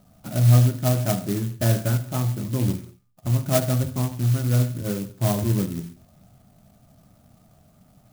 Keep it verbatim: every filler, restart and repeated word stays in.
hazır Kalkan'dayız dersen Samsun'da olur. Ama Kalkan'da Samsun'da biraz e, pahalı olabilir.